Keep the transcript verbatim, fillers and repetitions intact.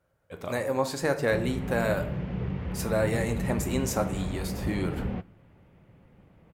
Nej, jag måste säga att jag är lite sådär, jag är inte hemskt insatt i just hur